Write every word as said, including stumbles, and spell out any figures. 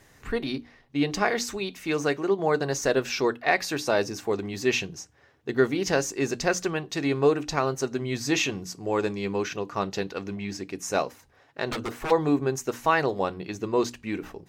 Pretty, the entire suite feels like little more than a set of short exercises for the musicians. The Gravitas is a testament to the emotive talents of the musicians more than the emotional content of the music itself. And of the four movements, the final one is the most beautiful.